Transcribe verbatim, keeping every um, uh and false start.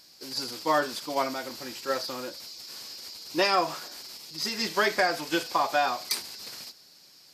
This is as far as it's going. I'm not going to put any stress on it. Now, you see these brake pads will just pop out.